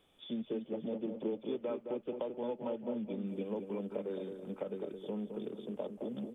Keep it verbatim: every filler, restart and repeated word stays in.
sincer, la modul propriu, dar pot să fac un loc mai bun din, din locul în care, în care sunt, sunt acum.